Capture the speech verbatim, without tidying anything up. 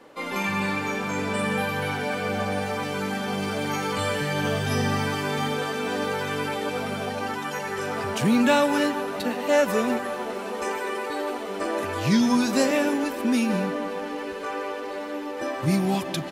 Dreamed I went to heaven and you were there with me. We walked